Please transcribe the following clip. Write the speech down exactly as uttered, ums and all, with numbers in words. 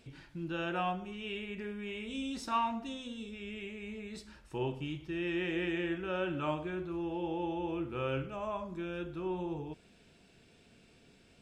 de l'an mille huit cent dix, faut quitter le Languedoc, le Languedoc.